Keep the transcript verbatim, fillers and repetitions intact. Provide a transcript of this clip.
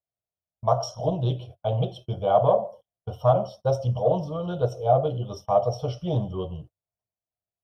Max Grundig, ein Mitbewerber, befand, dass die Braun-Söhne das Erbe ihres Vaters verspielen würden.